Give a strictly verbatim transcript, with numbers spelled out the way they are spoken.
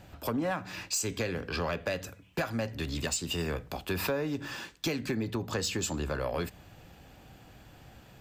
Première, c'est qu'elles, je répète, permettent de diversifier votre portefeuille. Quelques métaux précieux sont des valeurs refuges.